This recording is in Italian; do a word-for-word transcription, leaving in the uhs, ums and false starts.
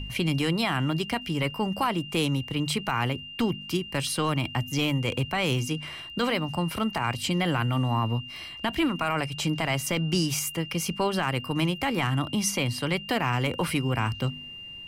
fine di ogni anno, di capire con quali temi principali tutti, persone, aziende e paesi, dovremo confrontarci nell'anno nuovo. La prima parola che ci interessa è beast, che si può usare come in italiano in senso letterale o figurato.